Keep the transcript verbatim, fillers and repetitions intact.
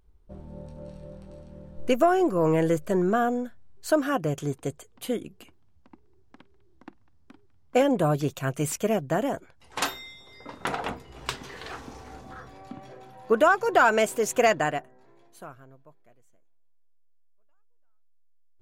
Det var en gång en liten man som hade ett litet tyg. En dag gick han till skräddaren. God dag, god dag, mäster skräddare, sa han och bockade sig.